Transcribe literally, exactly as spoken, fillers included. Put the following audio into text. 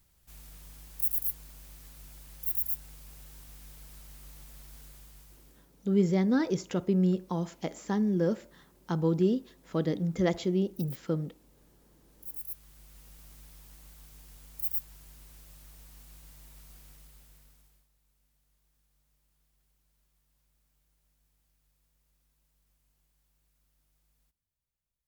Louisiana is dropping me off at Sunlove Abode for the Intellectually Infirmed.